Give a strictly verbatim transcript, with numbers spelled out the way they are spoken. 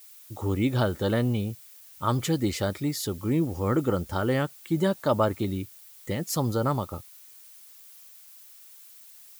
घुरी घालतल्यांनी आमच्या देशांतलीं सगळीं व्हड ग्रंथालयां कित्याक काबार केलीं तेंच समजना म्हाका.